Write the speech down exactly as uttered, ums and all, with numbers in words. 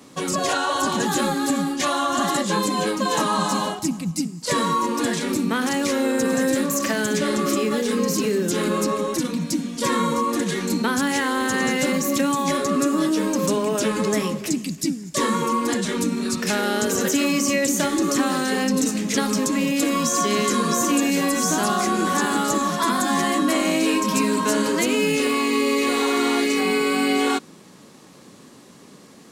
My words confuse you. My eyes don't move or blink. 'Cause it's easier sometimes not to be sincere. Somehow I make you believe.